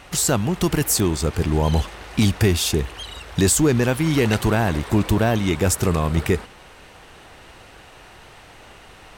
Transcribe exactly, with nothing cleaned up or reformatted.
Risorsa molto preziosa per l'uomo, il pesce, le sue meraviglie naturali, culturali e gastronomiche